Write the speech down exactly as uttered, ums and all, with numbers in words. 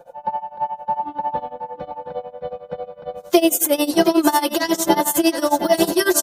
They say, oh my gosh, I see the way you